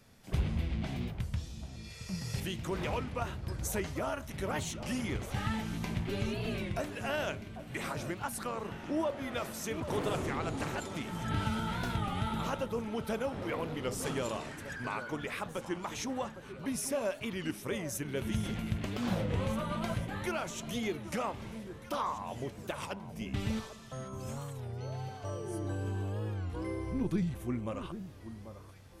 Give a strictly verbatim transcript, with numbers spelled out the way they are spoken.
في كل علبة سيارة كراش جير الآن بحجم أصغر وبنفس القدرة على التحدي. عدد متنوع من السيارات مع كل حبة محشوة بسائل الفريز اللذيذ. كراش جير جام، طعم التحدي. نضيف المراحل.